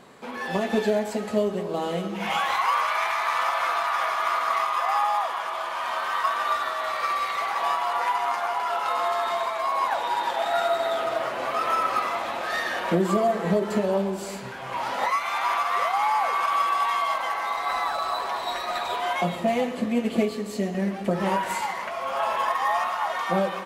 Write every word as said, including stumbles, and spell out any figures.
Michael Jackson clothing line. Resort hotels. A fan communication center, perhaps. What?